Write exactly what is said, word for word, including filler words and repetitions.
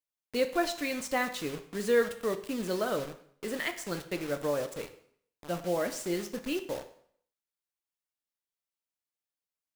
The equestrian statue, reserved for kings alone, is an excellent figure of royalty. The horse is the people.